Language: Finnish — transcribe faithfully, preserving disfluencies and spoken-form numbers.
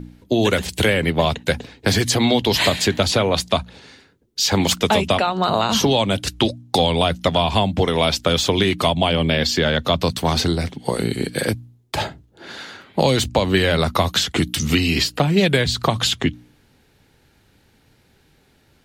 uudet treenivaatteet. Ja sit sä mutustat sitä sellaista, semmoista tota, suonet tukkoon laittavaa hampurilaista, jossa on liikaa majoneesia ja katot vaan silleen, että voi että, oispa vielä kaksikymmentäviisi tai edes kaksikymmentä.